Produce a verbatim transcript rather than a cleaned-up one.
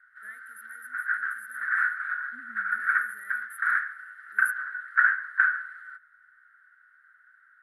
poetas mais influentes da época. Uhum. Eles eram, tipo, os